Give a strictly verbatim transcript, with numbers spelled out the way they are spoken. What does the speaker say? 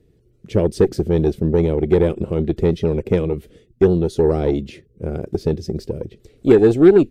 child sex offenders from being able to get out in home detention on account of illness or age uh, at the sentencing stage. Yeah, there's really